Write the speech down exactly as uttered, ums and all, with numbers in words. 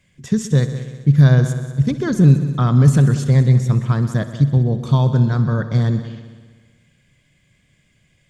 Statistic because I think there's a uh, misunderstanding sometimes that people will call the number and